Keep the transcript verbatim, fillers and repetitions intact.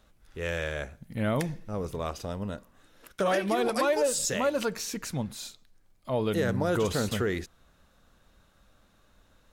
Yeah. You know? That was the last time, wasn't it? God, I, Mile, you know, Mile, say, Mile is like six months older yeah, than Mile just turned like, three.